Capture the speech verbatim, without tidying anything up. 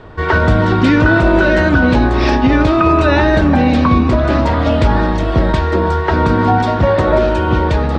You and me, you and me.